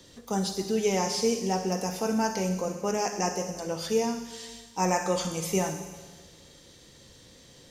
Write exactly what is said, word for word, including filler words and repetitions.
Constituye así la plataforma que incorpora la tecnología a la cognición.